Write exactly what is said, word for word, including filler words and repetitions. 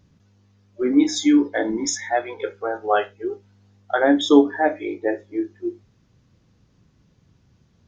We miss you and miss having a friend like you, and I'm so happy that you too.